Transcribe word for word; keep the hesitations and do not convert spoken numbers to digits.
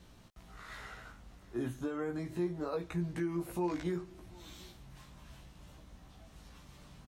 Is there anything I can do for you?